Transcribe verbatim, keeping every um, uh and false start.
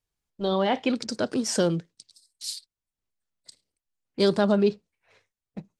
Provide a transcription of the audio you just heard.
Não é aquilo que tu tá pensando. Eu tava me...